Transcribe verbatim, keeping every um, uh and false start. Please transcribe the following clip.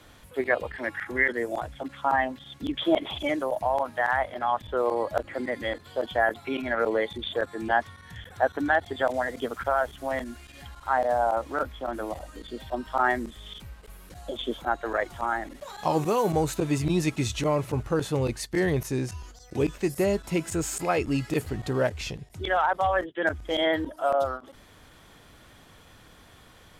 figure out what kind of career they want. Sometimes you can't handle all of that and also a commitment such as being in a relationship, and that's that's the message I wanted to give across when I uh, wrote Too Into Love. It's just sometimes it's just not the right time. Although most of his music is drawn from personal experiences, Wake the Dead takes a slightly different direction. You know, I've always been a fan of